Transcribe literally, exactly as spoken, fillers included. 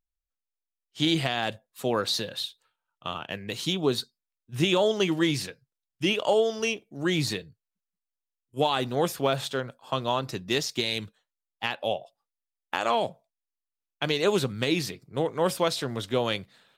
he had four assists. Uh, and he was the only reason, the only reason why Northwestern hung on to this game at all. At all. I mean, it was amazing. Nor- Northwestern was going